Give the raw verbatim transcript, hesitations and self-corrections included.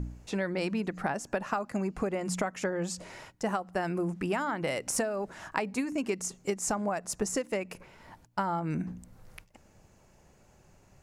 or maybe depressed, but how can we put in structures to help them move beyond it? So I do think it's it's somewhat specific. Um,